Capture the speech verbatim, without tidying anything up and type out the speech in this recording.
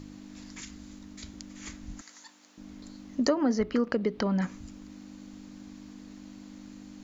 дом из опилкобетона.